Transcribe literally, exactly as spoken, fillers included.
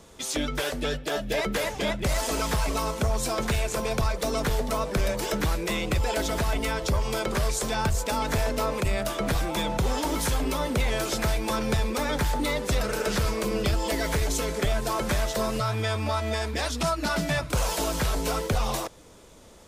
Небо давай вопросов, не забивай голову проблемами. Не переживай ни о чем, мы просто оставь это мне. Маме, будь со мной нежной, маме, мы не держим. Нет никаких секретов между нами, маме, между нами.